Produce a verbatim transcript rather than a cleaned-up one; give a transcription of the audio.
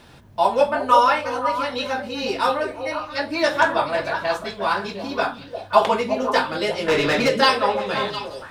อ๋องบมันน้อยก็ทำได้แค่นี้ครับพี่เอางั้นพี่จะคาดหวังอะไรจากแคสติ้งวะนี่พี่แบบเอาคนที่พี่รู้จักมาเล่นเองเลยดีไหมพี่จะจ้างน้องทำไม